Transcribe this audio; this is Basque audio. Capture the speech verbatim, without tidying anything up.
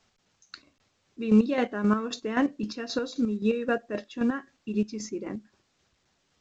Bi mila eta hamabostean itsasoz milioi bat pertsona iritsi ziren.